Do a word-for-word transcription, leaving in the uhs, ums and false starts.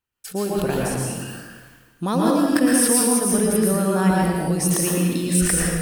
свой праздник. Молоденькое солнце брызгало на реку быстрые искры.